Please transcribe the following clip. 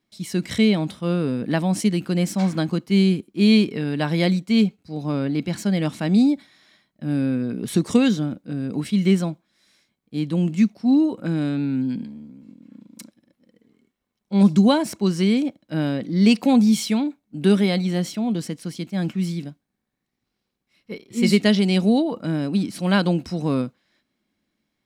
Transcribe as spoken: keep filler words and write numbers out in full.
qui se crée entre euh, l'avancée des connaissances d'un côté et euh, la réalité pour euh, les personnes et leurs familles euh, se creuse euh, au fil des ans. Et donc, du coup, euh, on doit se poser euh, les conditions de réalisation de cette société inclusive. Et Ces je... états généraux, euh, oui, sont là donc pour... Euh,